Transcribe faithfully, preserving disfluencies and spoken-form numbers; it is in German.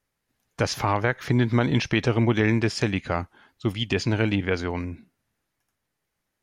Das Fahrwerk findet man in späteren Modellen des Celica sowie dessen Rallye-Versionen.